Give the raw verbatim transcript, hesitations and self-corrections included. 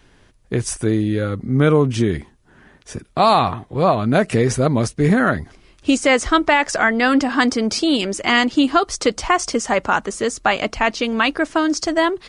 It's the uh, middle G. He said, ah, well, in that case, that must be herring. He says humpbacks are known to hunt in teams, and he hopes to test his hypothesis by attaching microphones to them